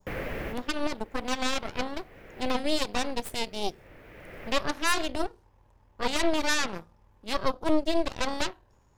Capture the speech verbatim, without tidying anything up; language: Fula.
muhammadu ko nelaɗo allah ina wiya bande seedeji nde o haali ɗum o yammirama yo o ɓundinde allah